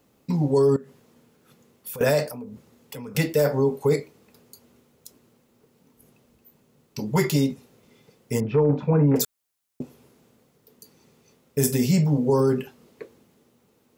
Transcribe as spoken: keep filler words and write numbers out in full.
word for that. I'm gonna, I'm gonna get that real quick. The wicked in Job twenty and is the Hebrew word